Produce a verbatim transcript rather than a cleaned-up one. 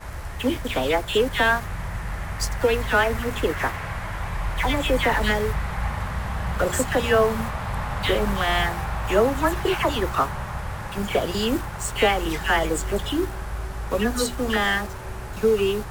مثل سيارات تويوتا سبرينغ تايم تويوتا. أنا تويوتا أمل. القصة اليوم بعنوان يوم في الحديقة، من تأليف ستانلي خالد زكي ومن رسومات جوري